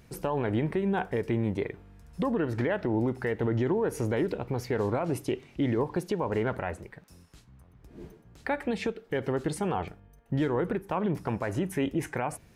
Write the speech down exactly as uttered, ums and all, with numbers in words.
стал новинкой на этой неделе. Добрый взгляд и улыбка этого героя создают атмосферу радости и легкости во время праздника. Как насчет этого персонажа? Герой представлен в композиции из красных